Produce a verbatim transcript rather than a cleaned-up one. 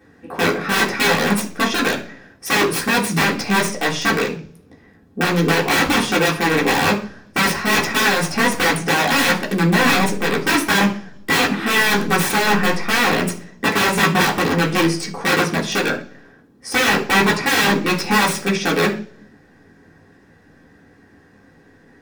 quote, high tolerance for sugar, so sweets don't taste as sugary. When you go off of sugar for a while, those high tolerance taste buds die off, and the neurons that replace them don't have the same high tolerance because they've not been introduced to quite as much sugar. So over time, your taste for sugar